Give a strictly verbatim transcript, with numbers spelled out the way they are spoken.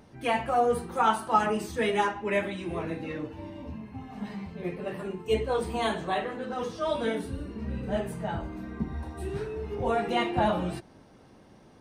Geckos, crossbody, straight up, whatever you want to do. You're gonna come get those hands right under those shoulders. Let's go. Or geckos.